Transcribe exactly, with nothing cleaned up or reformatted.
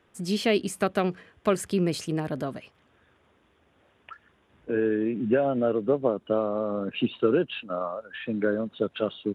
dzisiaj istotą polskiej myśli narodowej? Idea narodowa, ta historyczna, sięgająca czasów